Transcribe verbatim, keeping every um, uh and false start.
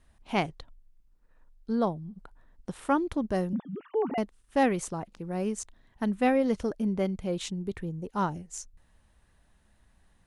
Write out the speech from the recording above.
Head. Long. The frontal bone, head very slightly raised, and very little indentation between the eyes.